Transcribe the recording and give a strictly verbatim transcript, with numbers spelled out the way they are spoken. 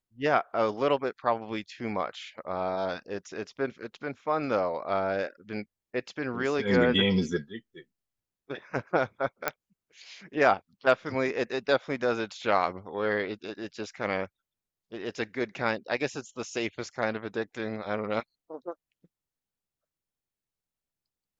Yeah, a little bit, probably too much. Uh, it's it's been it's been fun though. Uh, been it's been You're really saying the good. game is addictive. Yeah, definitely. It, it definitely does its job. Where it it, it just kind of it, it's a good kind. I guess it's the safest kind of addicting. I don't know.